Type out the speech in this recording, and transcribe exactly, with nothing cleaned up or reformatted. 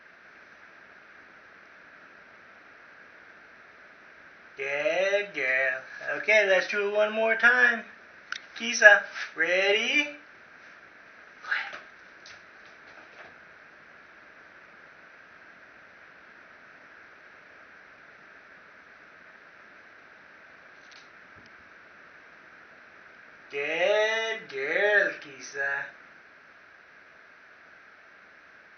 Good girl. Okay, let's do it one more time. Kisa, ready? Good girl, Kisa.